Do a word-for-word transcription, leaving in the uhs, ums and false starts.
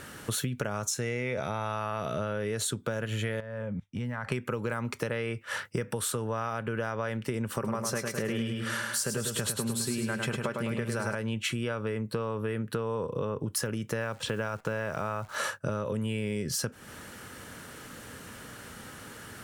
o svý práci a je super, že je nějaký program, který je posouvá a dodává jim ty informace, které se dost často musí načerpat někde v zahraničí a vy jim to, vy jim to ucelíte a předáte a oni se